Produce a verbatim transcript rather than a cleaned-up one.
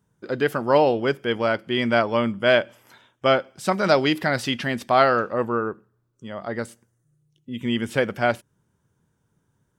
a different role with Bivouac being that lone vet. But something that we've kind of seen transpire over, you know, I guess you can even say the past